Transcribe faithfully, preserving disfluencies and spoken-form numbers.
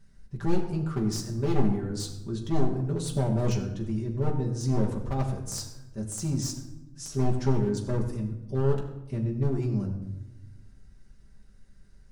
The great increase in later years was due in no small measure to the inordinate zeal for profits that seized slave traders both in Old and in New England.